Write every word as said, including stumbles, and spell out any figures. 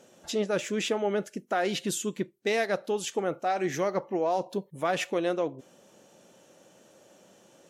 da Xuxa é um momento que Thaís Kisuki pega todos os comentários, joga pro alto, vai escolhendo algum.